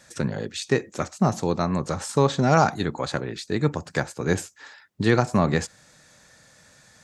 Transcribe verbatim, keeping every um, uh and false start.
ゲストにお呼びして雑な相談の雑草をしながらゆるくおしゃべりしていくポッドキャストです。じゅうがつのゲスト